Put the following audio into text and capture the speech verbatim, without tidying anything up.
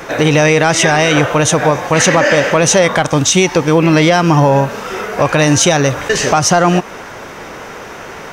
Y le doy gracias a ellos por, eso, por, por ese papel, por ese cartoncito que uno le llama o, o credenciales. Pasaron